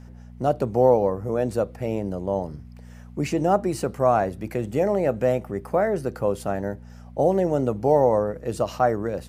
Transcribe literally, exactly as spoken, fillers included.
not the borrower who ends up paying the loan. We should not be surprised because generally a bank requires the cosigner only when the borrower is a high risk.